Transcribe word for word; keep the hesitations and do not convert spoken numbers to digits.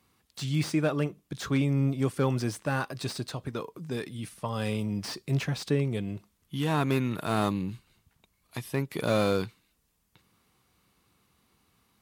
Do you see that link between your films? Is that just a topic that that you find interesting? And yeah, I mean, um, I think uh,